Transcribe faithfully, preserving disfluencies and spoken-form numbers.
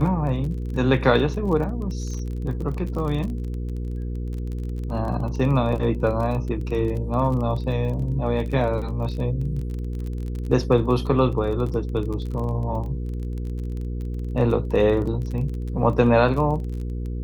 No, ahí, desde que vaya segura, pues yo creo que todo bien. Ah, sí, no evitar nada decir que no, no sé, me voy a quedar, no sé. Después busco los vuelos, después busco el hotel, sí. Como tener algo